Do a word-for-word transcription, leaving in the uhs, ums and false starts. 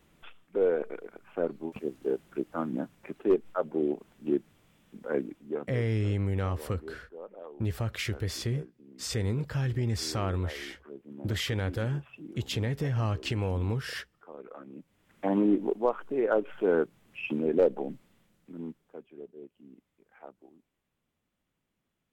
በሰርቡ በብሪታንያ كتاب ابو Ey münafık, nifak şüphesi senin kalbini sarmış, dışına da içine de hakim olmuş. Yani vakti az şinele bun, min tecrübeki habul.